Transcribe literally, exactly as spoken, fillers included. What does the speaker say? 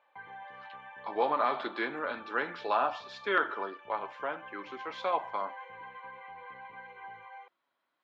A woman out to dinner and drinks laughs hysterically while a friend uses her cell phone.